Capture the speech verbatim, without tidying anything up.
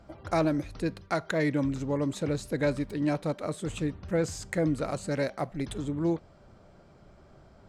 ቃለ ምሕትት አካይዶም ዝብሎም ሰለስተ ጋዜጠኛታት አሶሺየትድ ፕሬስ ከም ዝኣሰረ አፍሊጡ ዝብሉ